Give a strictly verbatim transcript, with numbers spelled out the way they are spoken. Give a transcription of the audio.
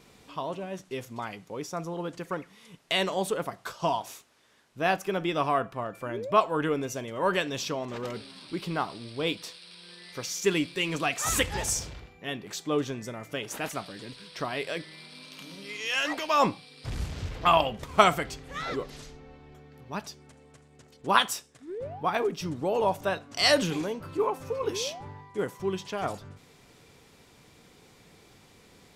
Apologize if my voice sounds a little bit different, and also if I cough. That's gonna be the hard part, friends, but we're doing this anyway. We're getting this show on the road. We cannot wait for silly things like sickness and explosions in our face. That's not very good. Try again. Go bomb. Oh, perfect. You're... What? What? Why would you roll off that edge, Link? You're foolish. You're a foolish child.